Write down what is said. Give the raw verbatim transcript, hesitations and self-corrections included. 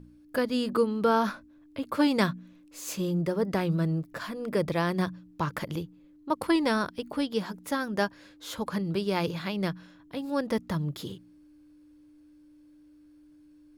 ꯀꯔꯤꯒꯨꯝꯕ ꯑꯩꯈꯣꯏꯅ ꯁꯦꯡꯗꯕ ꯗꯥꯏꯃꯟ ꯈꯟꯒꯗ꯭ꯔꯥꯅ ꯄꯥꯈꯠꯂꯤ꯫ ꯃꯈꯣꯏꯅ ꯑꯩꯈꯣꯏꯒꯤ ꯍꯛꯆꯥꯡꯗ ꯁꯣꯛꯍꯟꯕ ꯌꯥꯏ ꯍꯥꯏꯅ ꯑꯩꯉꯣꯟꯗ ꯇꯝꯈꯤ꯫